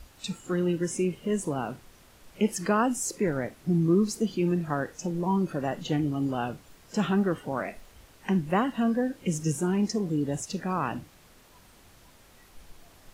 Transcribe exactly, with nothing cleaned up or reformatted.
to freely receive His love. It's God's Spirit who moves the human heart to long for that genuine love, to hunger for it. And that hunger is designed to lead us to God.